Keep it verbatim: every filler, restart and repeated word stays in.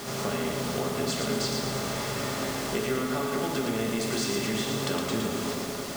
playing work instruments. If you're uncomfortable doing any of these procedures, don't do them.